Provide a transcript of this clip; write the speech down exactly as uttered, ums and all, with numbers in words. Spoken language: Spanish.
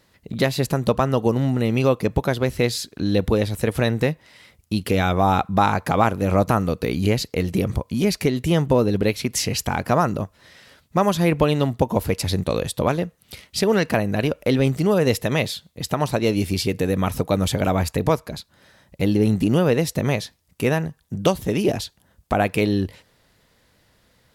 ya se están topando con un enemigo que pocas veces le puedes hacer frente y que va, va a acabar derrotándote, y es el tiempo. Y es que el tiempo del Brexit se está acabando. Vamos a ir poniendo un poco fechas en todo esto, ¿vale? Según el calendario, el veintinueve de este mes, estamos a día diecisiete de marzo cuando se graba este podcast, el veintinueve de este mes, quedan doce días para que el